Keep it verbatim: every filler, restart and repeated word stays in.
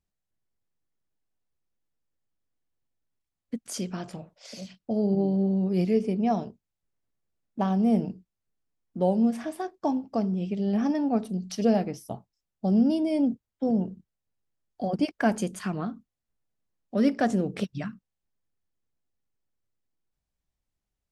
그치, 맞아. 어, 예를 들면 나는 너무 사사건건 얘기를 하는 걸 좀 줄여야겠어. 언니는 좀 어디까지 참아? 어디까지는 오케이야?